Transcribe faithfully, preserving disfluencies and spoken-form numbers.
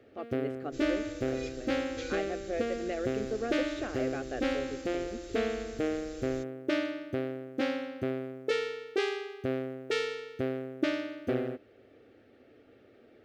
populous country, I declare. I have heard that Americans are rather shy about that sort of thing.